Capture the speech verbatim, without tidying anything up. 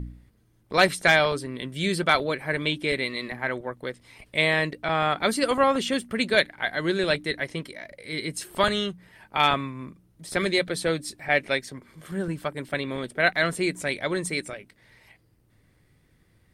lifestyles and, and views about what how to make it and, and how to work with. And uh, I would say overall the show's pretty good. I, I really liked it. I think it's funny. Um, some of the episodes had like some really fucking funny moments, but I, I don't say it's like I wouldn't say it's like